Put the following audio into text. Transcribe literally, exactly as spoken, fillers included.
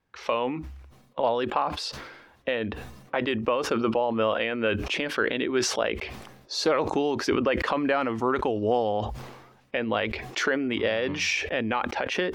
foam lollipops, and I did both of the ball mill and the chamfer, and it was like so cool because it would like come down a vertical wall and like trim the edge and not touch it.